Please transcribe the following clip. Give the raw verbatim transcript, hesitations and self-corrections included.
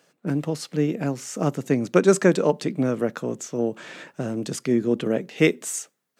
and possibly else other things. But just go to Optic Nerve Records or um, just Google Direct Hits